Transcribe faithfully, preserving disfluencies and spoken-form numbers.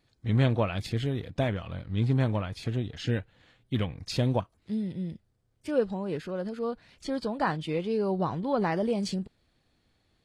名片过来，其实也代表了明信片过来，其实也是一种牵挂。嗯嗯，这位朋友也说了，他说其实总感觉这个网络来的恋情